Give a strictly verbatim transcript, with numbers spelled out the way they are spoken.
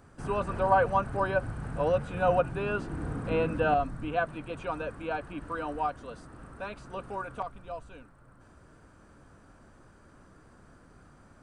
This wasn't the right one for you, I'll let you know what it is, and um, be happy to get you on that V I P pre-owned watch list. Thanks, look forward to talking to y'all soon.